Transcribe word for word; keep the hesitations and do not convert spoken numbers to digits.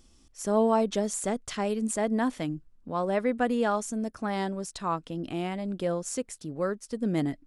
So I just sat tight and said nothing, while everybody else in the clan was talking Anne and Gil sixty words to the minute.